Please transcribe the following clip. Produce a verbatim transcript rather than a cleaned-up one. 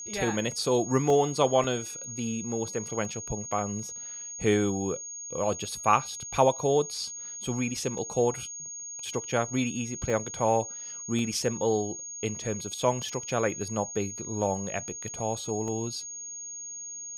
yeah. two minutes. So Ramones are one of the most influential punk bands who are just fast power chords. So really simple chord structure, really easy to play on guitar, really simple in terms of song structure. Like there's not big, long, epic guitar solos.